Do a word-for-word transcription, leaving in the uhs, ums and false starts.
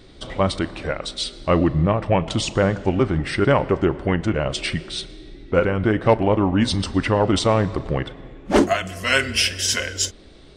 plastic casts. I would not want to spank the living shit out of their pointed ass cheeks. That and a couple other reasons which are beside the point. And then she says,